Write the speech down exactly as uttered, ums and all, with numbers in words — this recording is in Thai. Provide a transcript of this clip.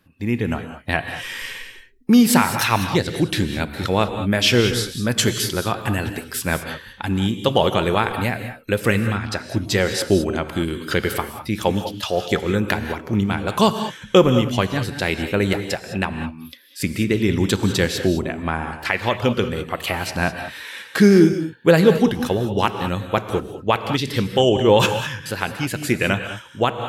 นิดๆหน่อยๆนะฮะมีสามคำที่อยากจะพูดถึงครับคือคำว่า measures metrics แล้วก็ analytics นะครับอันนี้ต้องบอกไว้ก่อนเลยว่าอันเนี้ย reference มาจากคุณเจเรต สปูนะครับคือเคยไปฟังที่เขามีทอล์กเกี่ยวกับเรื่องการวัดพวกนี้มาแล้วก็เออมันมี point ที่น่าสนใจดีก็เลยอยากจะนำสิ่งที่ได้เรียนรู้จากคุณเจเรต สปูเนี่ยมาถ่ายทอดเพิ่มเติมใน podcast นะคือเวลาที่เราพูดถึงคำว่าวัดเนี่ยเนาะวัดผลวัดที่ไม่ใช่ temple ที่ว่าสถานที่ศักดิ์สิทธิ์นะวัด